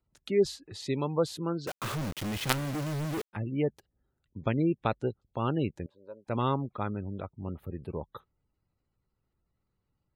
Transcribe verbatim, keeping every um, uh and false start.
کِس سیمبِس منٛز اہم چھِ نشاندہی ہٕنٛز اہلیت بنییہِ پتہٕ پانے تٔمۍ سٕنٛزن تمام کامٮ۪ن ہُنٛد اکھ منفرد رۄخ۔